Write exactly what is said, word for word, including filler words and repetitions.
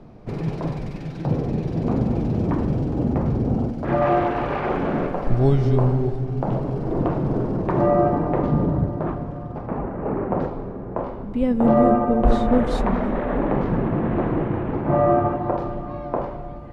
Bonjour. Bienvenue au Soul Sona.